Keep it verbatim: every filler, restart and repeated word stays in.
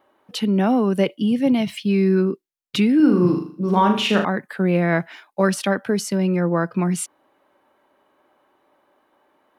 to know that even if you do launch your art career or start pursuing your work more